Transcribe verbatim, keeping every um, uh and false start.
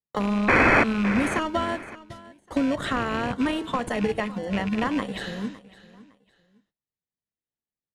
อ๋อ ไม่ทราบว่า คุณลูกค้าไม่พอใจบริการของโรงแรมทางด้านไหนคะ?